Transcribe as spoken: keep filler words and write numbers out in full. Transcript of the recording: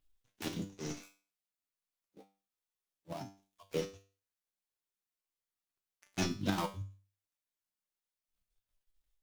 one. Okay. And now